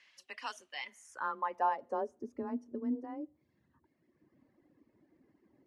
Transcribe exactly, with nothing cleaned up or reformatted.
Because of this, um, my diet does just go out of the window.